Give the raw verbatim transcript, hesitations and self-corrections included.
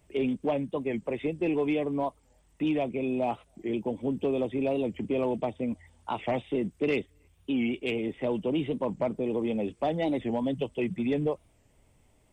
en cuanto que el presidente del gobierno pida que la, el conjunto de las islas del archipiélago pasen a fase tres y eh, se autorice por parte del gobierno de España. En ese momento estoy pidiendo